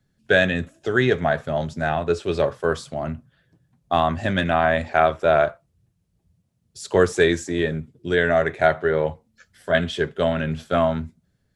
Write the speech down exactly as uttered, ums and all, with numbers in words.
been in three of my films now. This was our first one. Um, him and I have that Scorsese and Leonardo DiCaprio friendship going in film.